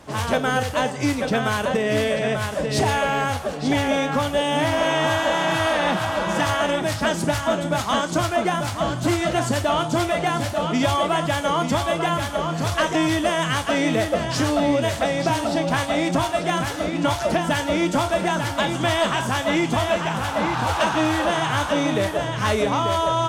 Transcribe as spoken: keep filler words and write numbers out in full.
که مرد از این که مرده شرق میکنه ضرب چسب قطبه ها تو بگم تیغ صدا تو بگم یا و جنا تو بگم عقیله عقیله شور خیبر شکنی تو بگم نقطه زنی تو بگم عزم حسنی تو بگم عقیله عقیله هیها